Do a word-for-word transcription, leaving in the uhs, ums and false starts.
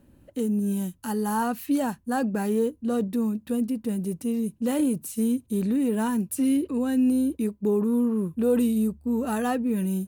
ènìyàn àlàáfíà lágbàáyé lọ́dún twenty twenty-three lẹ́yìn tí ìlú Iran tí wọ́n ní ìpòrúurú lórí ikú arábìnrin